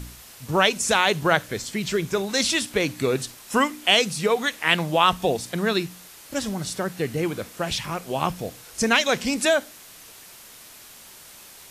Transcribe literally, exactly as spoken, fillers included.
Bright Side Breakfast, featuring delicious baked goods, fruit, eggs, yogurt, and waffles. And really, who doesn't want to start their day with a fresh, hot waffle? Tonight, La Quinta,